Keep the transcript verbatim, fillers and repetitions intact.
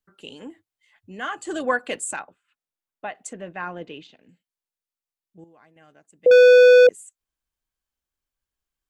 working, not to the work itself, but to the validation. Ooh, I know that's a big